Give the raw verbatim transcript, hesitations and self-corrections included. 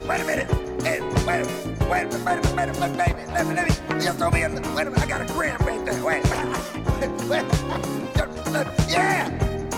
Wait a minute. Hey, wait a minute. Wait a minute. Wait a minute. Wait a minute, baby. Let me, let me. Just over here. Wait a minute. I got a gram right there. Wait. Wait. Wait. Yeah.